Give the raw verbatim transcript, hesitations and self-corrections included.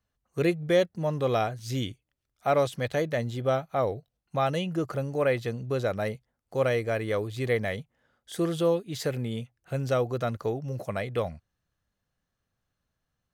ऋग्वेद मन्डला जि, आरज मेथाइ दाइनजिबा आव मानै गोख्रों गरायजों बोजानाय गराय गारियाव जिरायनाय सूर्य ईसोरनि होनजाव गोदानखौ मुंख'नाय दं।